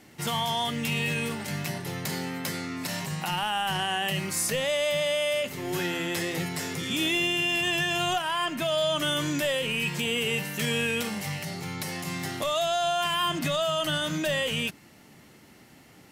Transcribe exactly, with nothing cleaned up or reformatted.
On you, I'm safe with you. I'm gonna make it through. Oh, I'm gonna make